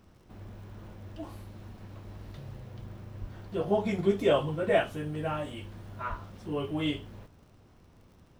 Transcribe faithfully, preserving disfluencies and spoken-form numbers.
เดี๋ยวพวกกินก๋วยเตี๋ยวมึงก็แดกเส้นไม่ได้อีกอ่ะซวยกูอีก